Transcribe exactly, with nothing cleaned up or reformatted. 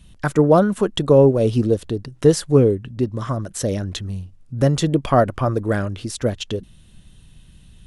After one foot to go away he lifted, This word did Muhammad say unto me. Then to depart upon the ground he stretched it.